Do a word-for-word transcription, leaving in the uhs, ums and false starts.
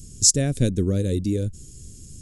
The staff had the right idea.